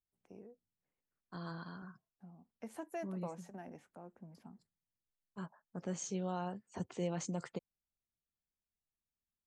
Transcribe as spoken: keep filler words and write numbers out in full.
っていう。ああ。そうえ、撮影とかはしそうですね。ないですか、久美さん？あ、私は撮影はしなくて